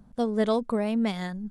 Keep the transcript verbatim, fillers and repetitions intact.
The Little Gray Man.